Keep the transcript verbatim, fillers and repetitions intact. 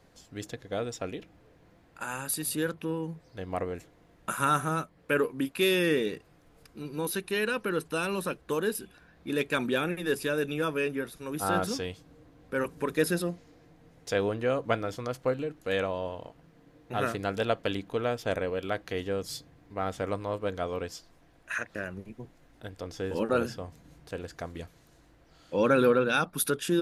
¿Viste que acaba de salir? Ah, sí, es cierto. De Marvel. Ajá, ajá. Pero vi que no sé qué era, pero estaban los actores y le cambiaban y decía de New Avengers. ¿No viste Ah, eso? sí. Pero, ¿por qué es eso? Según yo, bueno, es un spoiler, pero al Ajá. final de la película se revela que ellos van a ser los nuevos Vengadores. Ah, canijo. Entonces, por Órale, eso se les cambia. órale, órale. Ah, pues está chido.